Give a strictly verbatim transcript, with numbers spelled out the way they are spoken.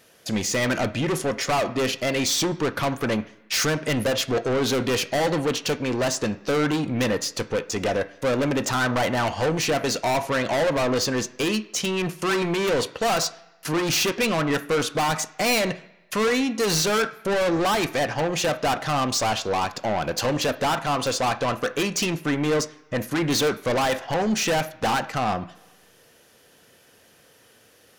sesame salmon, a beautiful trout dish, and a super comforting shrimp and vegetable orzo dish, all of which took me less than thirty minutes to put together. For a limited time right now, Home Chef is offering all of our listeners eighteen free meals, plus free shipping on your first box and free dessert for life at homechef.com slash locked on. That's homechef.com slash locked on for eighteen free meals and free dessert for life. homechef dot com.